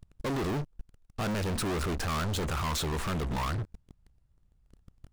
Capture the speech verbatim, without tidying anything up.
A little. I met him two or three times at the house of a friend of mine.